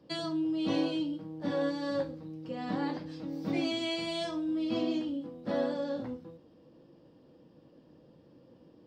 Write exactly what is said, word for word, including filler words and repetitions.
Fill me up, God, fill me up.